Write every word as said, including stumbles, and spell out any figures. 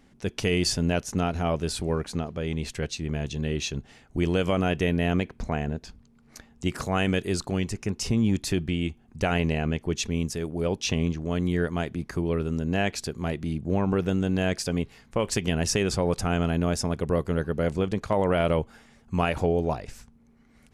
the case, and that's not how this works, not by any stretch of the imagination. We live on a dynamic planet. The climate is going to continue to be dynamic, which means it will change. One year it might be cooler than the next. It might be warmer than the next. I mean, folks, again, I say this all the time, and I know I sound like a broken record, but I've lived in Colorado my whole life.